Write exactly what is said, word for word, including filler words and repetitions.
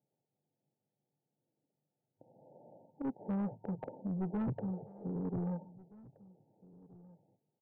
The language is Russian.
Участок, девятая серия.